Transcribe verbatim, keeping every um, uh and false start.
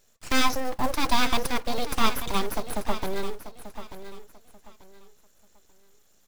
Phasen unter der Rentabilitätsgrenze zu gewinnen.